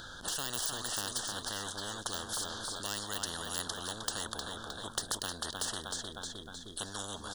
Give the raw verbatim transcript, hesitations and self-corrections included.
Shiny flashlight and a pair of worn gloves lying ready on the end of a long table looked expanded too. Enormous.